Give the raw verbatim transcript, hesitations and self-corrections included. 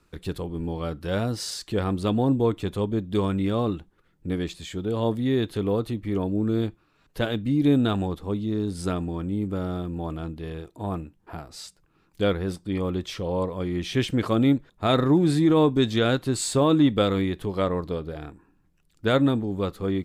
کتاب مقدس که همزمان با کتاب دانیال نوشته شده حاوی اطلاعاتی پیرامون تعبیر نمادهای زمانی و مانند آن هست. در حزقیال چهار آیه شش می‌خوانیم هر روزی را به جهت سالی برای تو قرار دادم. در نبوت‌های